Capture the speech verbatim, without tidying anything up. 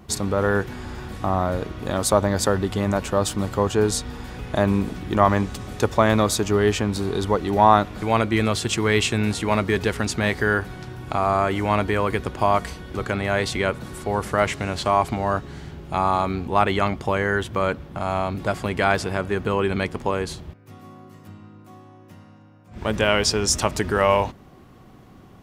I'm better, uh, you know, so I think I started to gain that trust from the coaches. And, you know, I mean, to play in those situations is, is what you want. You want to be in those situations, you want to be a difference maker, uh, you want to be able to get the puck, look on the ice, you got four freshmen, a sophomore, um, a lot of young players, but um, definitely guys that have the ability to make the plays. My dad always says it's tough to grow.